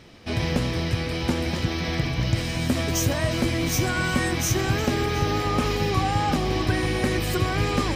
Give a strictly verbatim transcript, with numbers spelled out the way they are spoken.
Change time to